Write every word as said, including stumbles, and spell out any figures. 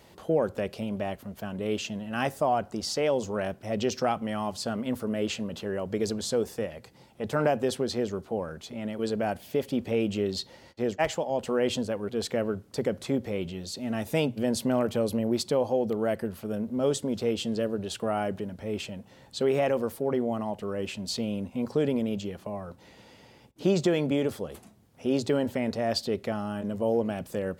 report that came back from Foundation, and I thought the sales rep had just dropped me off some information material because it was so thick. It turned out this was his report, and it was about fifty pages. His actual alterations that were discovered took up two pages, and I think Vince Miller tells me we still hold the record for the most mutations ever described in a patient. So he had over forty-one alterations seen, including an E G F R. He's doing beautifully. He's doing fantastic on nivolumab therapy.